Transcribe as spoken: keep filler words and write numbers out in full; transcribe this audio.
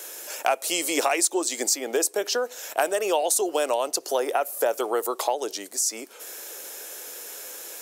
at P V High School, as you can see in this picture, and then he also went on to play at Feather River College. You can see